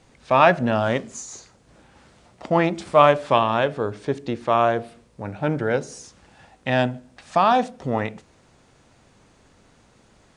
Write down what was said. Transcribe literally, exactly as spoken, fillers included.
five ninths, zero point five five or fifty-five one hundredths, and five point